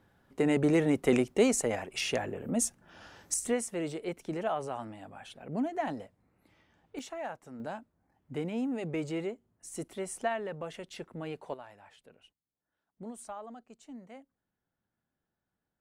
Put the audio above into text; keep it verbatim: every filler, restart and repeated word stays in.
denebilir nitelikteyse eğer iş yerlerimiz, stres verici etkileri azalmaya başlar. Bu nedenle iş hayatında deneyim ve beceri streslerle başa çıkmayı kolaylaştırır. Bunu sağlamak için de